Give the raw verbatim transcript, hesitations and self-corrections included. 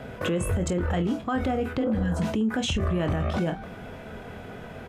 Actress सजल अली और director Nawazuddin का शुक्रिया अदा किया।